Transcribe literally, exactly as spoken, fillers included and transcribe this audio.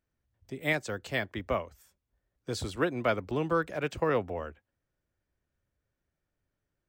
The answer can't be both. This was written by the Bloomberg editorial board.